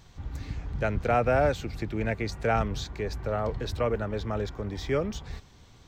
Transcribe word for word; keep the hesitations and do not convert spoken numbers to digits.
D'entrada, substituint aquells trams que es, es troben a més males condicions.